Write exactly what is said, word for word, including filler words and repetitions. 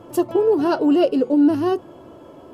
تكون هؤلاء الأمهات